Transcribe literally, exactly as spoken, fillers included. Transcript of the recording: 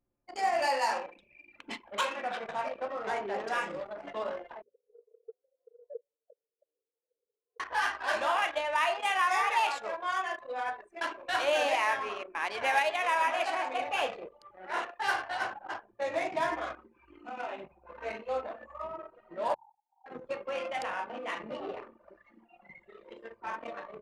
al lado. Es que me lo preparé todo de el blanco, todo. No, le va a ir a lavar eso. Eh, a mi madre, le va a ir a lavar eso a este pecho. Se me llama. Ay, perdona. No, usted puede ir a lavarme la mía. Eso es parte de